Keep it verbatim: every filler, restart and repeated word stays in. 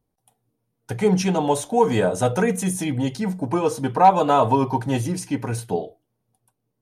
Таким чином, Московія за тридцять срібняків купила собі право на великокнязівський престол.